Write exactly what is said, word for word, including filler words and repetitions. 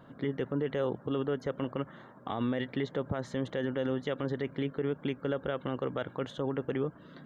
list देखो ये उपलब्ध अच्छे आपंकर merit list of first semester जोटा रोचे आप क्लिक करेंगे क्लिक कला आपंकर बारकोड शो गोटे कर